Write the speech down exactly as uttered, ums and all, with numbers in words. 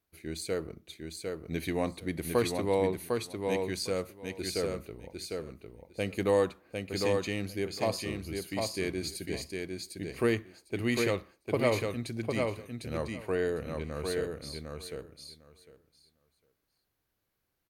your servant, your servant. And if you want to be the first of all, the first of all, make yourself, make the servant of all, the servant of all. Thank you, Lord. Thank you, Lord. James the Apostle, James the feast day it is today. We pray that we shall put out into the deep, into our prayer and in our service, and in our service.